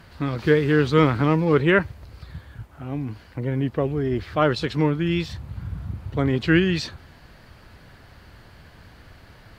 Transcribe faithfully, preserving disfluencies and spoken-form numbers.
Okay, here's uh, an unload here. Um, I'm gonna need probably five or six more of these. Plenty of trees.